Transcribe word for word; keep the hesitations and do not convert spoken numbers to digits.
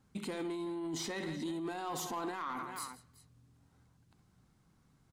من شر ما صنعت